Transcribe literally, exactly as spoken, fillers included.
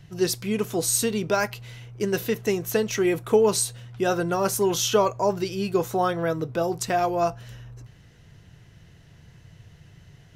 this beautiful city back in the fifteenth century. Of course, you have a nice little shot of the eagle flying around the bell tower.